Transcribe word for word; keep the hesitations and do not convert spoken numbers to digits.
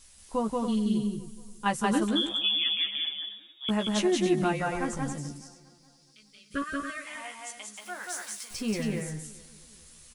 Quoki, I salute. You have cheered me by your presence. They bow their heads and burst tears.